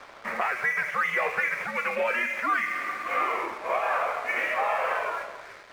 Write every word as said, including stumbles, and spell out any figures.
I say the three, y'all say the two, and the one is three.